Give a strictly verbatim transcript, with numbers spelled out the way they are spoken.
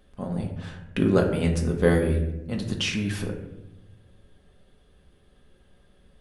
Only do let me into the very, into the chief...